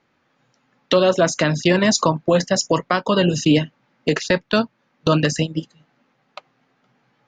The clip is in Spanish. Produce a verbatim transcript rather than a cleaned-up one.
Todas las canciones compuestas por Paco de Lucía, excepto donde se indique.